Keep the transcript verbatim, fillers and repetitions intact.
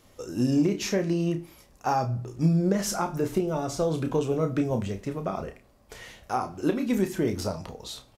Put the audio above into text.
literally uh, mess up the thing ourselves because we're not being objective about it. Uh, let me give you three examples.